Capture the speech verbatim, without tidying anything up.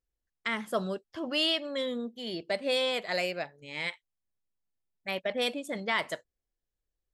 อ่ะสมมุติทวีปหนึ่งกี่ประเทศอะไรแบบเนี้ยในประเทศที่ฉันอยากจะ